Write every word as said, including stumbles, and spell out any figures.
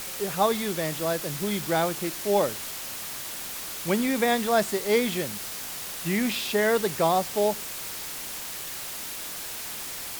how you evangelize and who you gravitate towards. When you evangelize to Asians, do you share the gospel